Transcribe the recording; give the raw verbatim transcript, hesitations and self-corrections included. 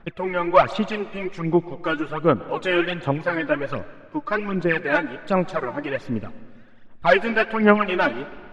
대통령과 시진핑 중국 국가주석은 어제 열린 정상회담에서 북한 문제에 대한 입장 차를 확인했습니다. 바이든 대통령은 이날